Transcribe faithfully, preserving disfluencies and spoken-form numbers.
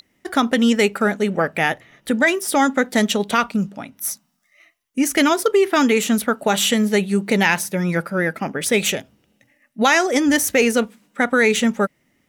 the company they currently work at to brainstorm potential talking points. These can also be foundations for questions that you can ask during your career conversation. While in this phase of preparation for